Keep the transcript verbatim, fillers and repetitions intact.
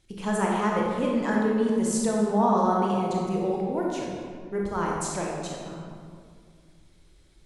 "Because I have it hidden underneath the stone wall on the edge of the old orchard," replied Striped Chipmunk.